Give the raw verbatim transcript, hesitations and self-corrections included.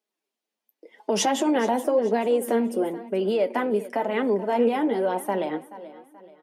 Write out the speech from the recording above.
Osasun arazo ugari izan zuen, begietan, bizkarrean, urdailean edo azalean.